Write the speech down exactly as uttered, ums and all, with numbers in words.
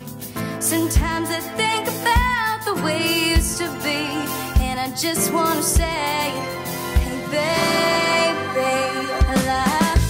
Sometimes I think about the way it used to be, and I just wanna say, hey baby, I love